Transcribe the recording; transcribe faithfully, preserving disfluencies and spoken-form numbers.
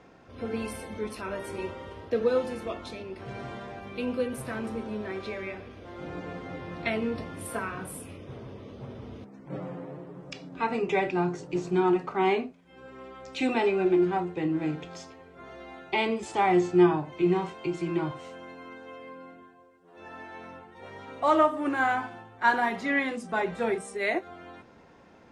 Police brutality. The world is watching. England stands with you, Nigeria. End SARS. Having dreadlocks is not a crime. Too many women have been raped. End SARS now. Enough is enough. All of una are Nigerians by choice, eh?